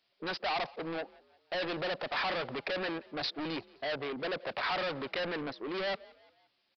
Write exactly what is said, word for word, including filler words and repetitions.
الناس تعرف انه هذه البلد تتحرك بكامل مسؤوليها، هذه البلد تتحرك بكامل مسؤوليها